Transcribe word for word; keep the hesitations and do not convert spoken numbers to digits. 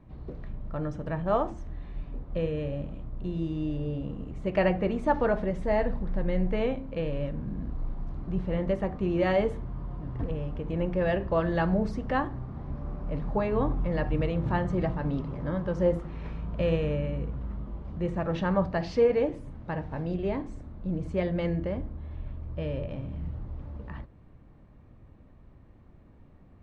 con nosotras dos, eh, y se caracteriza por ofrecer justamente eh, diferentes actividades eh, que tienen que ver con la música, el juego en la primera infancia y la familia, ¿no? Entonces, eh, desarrollamos talleres para familias inicialmente, eh,